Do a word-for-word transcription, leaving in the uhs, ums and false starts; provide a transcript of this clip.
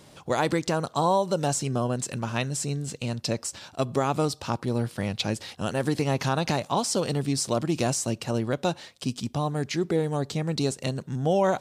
where I break down all the messy moments and behind-the-scenes antics of Bravo's popular franchise. And on Everything Iconic, I also interview celebrity guests like Kelly Ripa, Keke Palmer, Drew Barrymore, Cameron Diaz, and more.